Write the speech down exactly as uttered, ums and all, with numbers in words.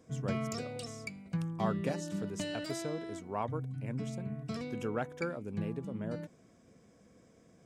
Rights bills. Our guest for this episode is Robert Anderson, the director of the Native American